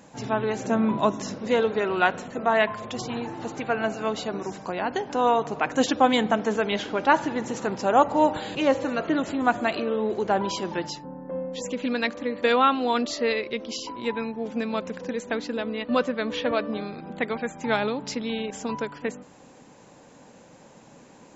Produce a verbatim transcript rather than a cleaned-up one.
W festiwalu jestem od wielu, wielu lat. Chyba jak wcześniej festiwal nazywał się Mrówkojady, to, to tak. To jeszcze pamiętam te zamierzchłe czasy, więc jestem co roku i jestem na tylu filmach, na ilu uda mi się być. Wszystkie filmy, na których byłam, łączy jakiś jeden główny motyw, który stał się dla mnie motywem przewodnim tego festiwalu, czyli są to kwestie